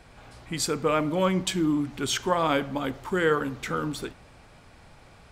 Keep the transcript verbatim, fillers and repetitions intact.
He said, but I'm going to describe my prayer in terms that